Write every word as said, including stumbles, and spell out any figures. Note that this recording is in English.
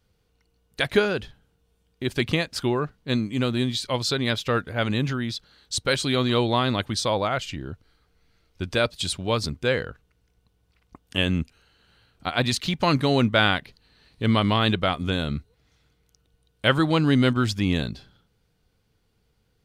That could. If they can't score, and, you know, then all of a sudden you have to start having injuries, especially on the O-line like we saw last year. The depth just wasn't there. And I just keep on going back in my mind about them. Everyone remembers the end.